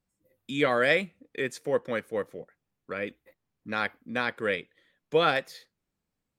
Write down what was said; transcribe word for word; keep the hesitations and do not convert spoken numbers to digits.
E R A, it's four point four four, right? Not not great. But